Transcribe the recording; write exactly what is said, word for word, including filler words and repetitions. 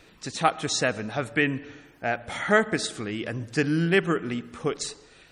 to chapter seven have been uh, purposefully and deliberately put